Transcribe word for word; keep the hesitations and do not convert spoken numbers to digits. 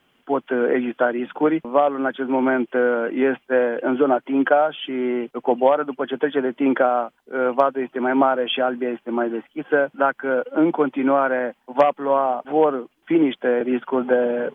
pot exista riscuri. Valul în acest moment este în zona Tinca și coboară. După ce trece de Tinca, vadul este mai mare și Albia este mai deschisă. Dacă în continuare va ploua, vor fi niște riscuri de